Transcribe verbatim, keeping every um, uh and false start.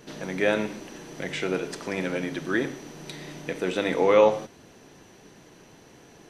And again, make sure that it's clean of any debris. If there's any oil